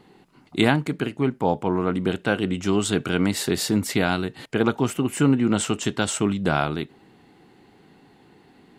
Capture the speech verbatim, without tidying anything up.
E anche per quel popolo la libertà religiosa è premessa essenziale per la costruzione di una società solidale.